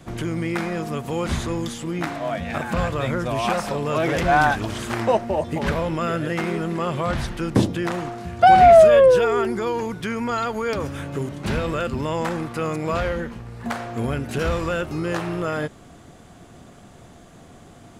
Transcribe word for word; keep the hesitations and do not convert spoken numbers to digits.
To me with a voice so sweet, oh, yeah, I thought I heard the awesome. shuffle of angels. Oh, he called my yeah. name and my heart stood still. When he said, John, go do my will. Go tell that long-tongued liar. Go and tell that midnight.